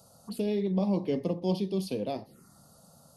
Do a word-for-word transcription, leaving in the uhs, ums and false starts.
No sé bajo qué propósito será.